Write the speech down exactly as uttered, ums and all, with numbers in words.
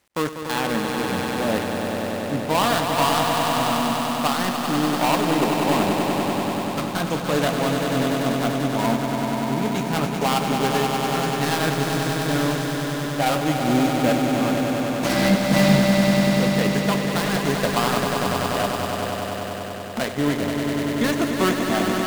first pattern that we're going to play. We bar five, um, five through all the way to one. Sometimes we'll play that one tune, sometimes we won't. We can be kind of sloppy with it. As it's you know, that'll be good, that'll be fun. Okay, just don't try not to hit the bottom of the bottom. Alright, here we go. Here's the first pattern.